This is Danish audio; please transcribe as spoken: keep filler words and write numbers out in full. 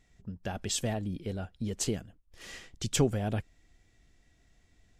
der er besværlige eller irriterende. De to værter